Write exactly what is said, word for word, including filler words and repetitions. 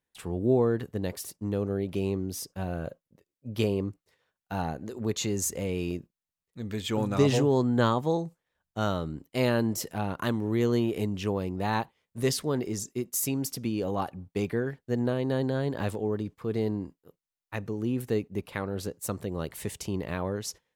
reward, the next Nonary Games uh, game, uh, which is a, a visual novel. Visual novel. Um, and uh, I'm really enjoying that. This one is, it seems to be a lot bigger than nine nine nine. I've already put in, I believe the, the counters at something like fifteen hours.